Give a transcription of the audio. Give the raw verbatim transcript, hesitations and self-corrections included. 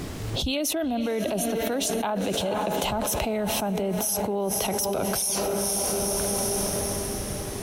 He is remembered as the first advocate of taxpayer-funded school textbooks.